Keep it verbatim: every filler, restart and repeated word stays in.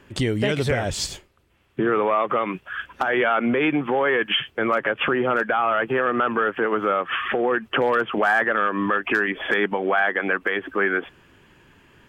Thank you. You're Thank the you, best. Sir. You're the welcome. I uh, maiden voyage in like a three hundred dollars. I can't remember if it was a Ford Taurus wagon or a Mercury Sable wagon. They're basically this